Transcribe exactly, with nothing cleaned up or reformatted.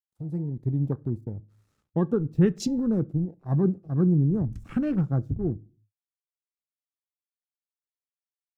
선생님 드린 적도 있어요. 어떤 제 친구네 부모, 아버, 아버님은요 산에 가가지고